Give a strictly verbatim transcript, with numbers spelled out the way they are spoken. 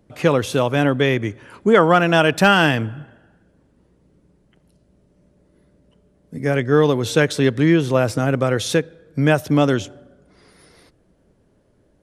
Kill herself and her baby. We are running out of time. We got a girl that was sexually abused last night about her sick meth mother's